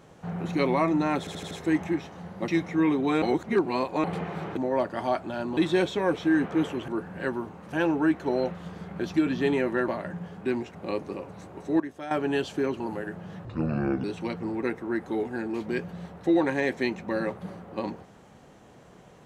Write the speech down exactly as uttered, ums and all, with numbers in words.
It's got a lot of nice features. It shoots really well. It can get more like a hot nine. These S R series pistols ever, ever handle recoil as good as any I've ever fired. Uh, the forty-five in this Fields millimeter. This weapon would have to recoil here in a little bit. Four and a half inch barrel. Um,